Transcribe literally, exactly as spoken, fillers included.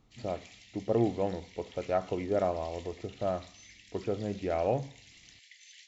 sa tú prvú vlnu v podstate ako vyzerala, alebo čo sa počas nej dialo.